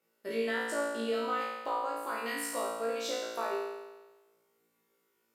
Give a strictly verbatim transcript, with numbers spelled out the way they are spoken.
रिणाचो E M I power finance corporation फारीक